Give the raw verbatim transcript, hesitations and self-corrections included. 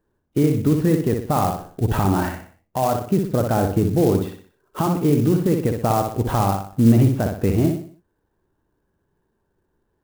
एक दूसरे के साथ उठाना है और किस प्रकार के बोझ हम एक दूसरे के साथ उठा नहीं सकते हैं।